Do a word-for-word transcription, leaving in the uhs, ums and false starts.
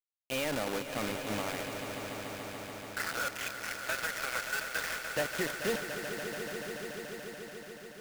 Anna was coming to mind. That's, that's my sister. That's your sister?